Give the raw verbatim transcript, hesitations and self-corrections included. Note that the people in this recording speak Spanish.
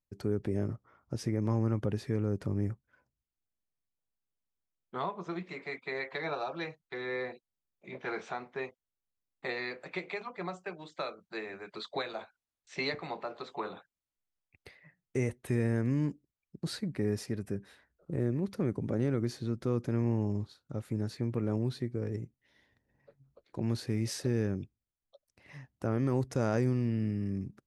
estudio piano, así que más o menos parecido a lo de tu amigo. No, pues uy, qué, qué, qué, qué agradable, qué interesante. Eh, ¿qué, qué es lo que más te gusta de, de tu escuela? Sí, ya como tal tu escuela. Este, mm, no sé qué decirte. Eh, me gusta mi compañero, qué sé yo, todos tenemos afinación por la música y, ¿cómo se dice? También me gusta, hay un,